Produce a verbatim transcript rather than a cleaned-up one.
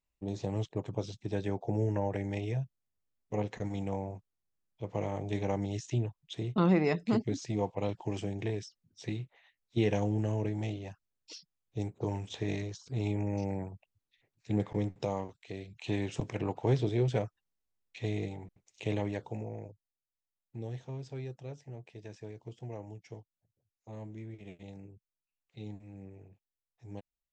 Le decía, no, es que lo que pasa es que ya llevo como una hora y media para el camino, o sea, para llegar a mi destino, ¿sí? Ay, Dios. Que pues iba para el curso de inglés, ¿sí? Y era una hora y media. Entonces, em, él me comentaba que, que súper loco eso, ¿sí? O sea, que, que él había como no dejado esa vida atrás, sino que ya se había acostumbrado mucho a vivir en, en, en Madrid.